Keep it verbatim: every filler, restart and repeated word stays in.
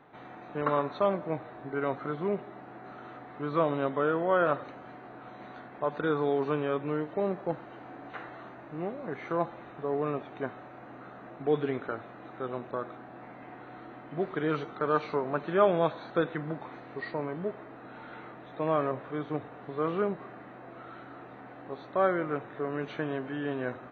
Снимаем цанку, берем фрезу. Фреза у меня боевая. Отрезала уже не одну иконку. Ну, еще довольно-таки бодренькая, скажем так. Бук режет хорошо. Материал у нас, кстати, бук, сушеный бук. Устанавливаем фрезу, зажим. Поставили для уменьшения биения.